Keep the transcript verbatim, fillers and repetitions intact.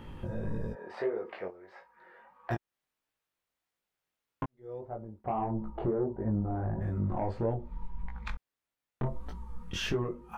uh, serial killers. And girls have been found killed in uh, in Oslo. Not sure